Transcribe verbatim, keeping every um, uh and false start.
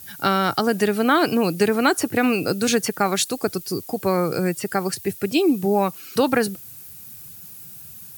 Але деревина, ну, деревина – це прям дуже цікава штука. Тут купа цікавих співпадінь, бо добре